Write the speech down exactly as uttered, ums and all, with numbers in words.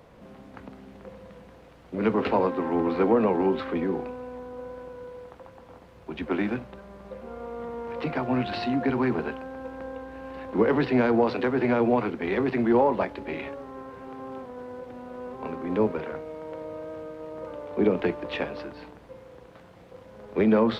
We never followed the rules. There were no rules for you. Would you believe it? I think I wanted to see you get away with it. You were everything I wasn't, everything I wanted to be, everything we all like to be. Only we know better. We don't take the chances. We know